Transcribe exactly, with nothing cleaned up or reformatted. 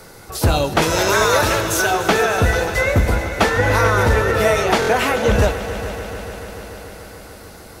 So good, so good. Uh, yeah, girl, how you look?